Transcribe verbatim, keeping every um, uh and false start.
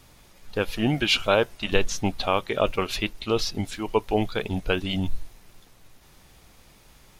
Der Film beschreibt die letzten Tage Adolf Hitlers im Führerbunker in Berlin.